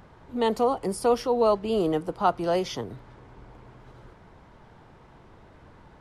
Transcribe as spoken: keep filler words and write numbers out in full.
mental and social well-being of the population.